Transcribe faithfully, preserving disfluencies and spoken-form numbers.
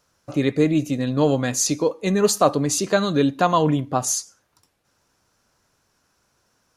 Sono stati reperiti nel Nuovo Messico e nello stato messicano del Tamaulipas.